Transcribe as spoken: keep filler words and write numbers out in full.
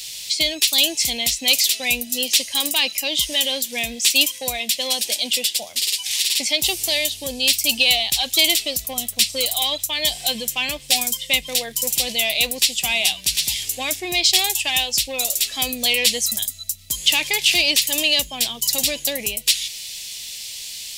Student playing tennis next spring needs to come by Coach Meadows' room C four and fill out the interest form. Potential players will need to get an updated physical and complete all of the final form paperwork before they are able to try out. More information on tryouts will come later this month. Track or Treat is coming up on October thirtieth.